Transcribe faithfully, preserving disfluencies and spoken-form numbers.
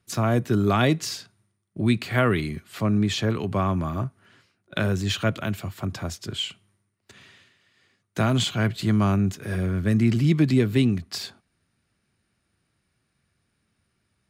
Zeit The Light We Carry von Michelle Obama. Äh, sie schreibt einfach fantastisch. Dann schreibt jemand, äh, wenn die Liebe dir winkt.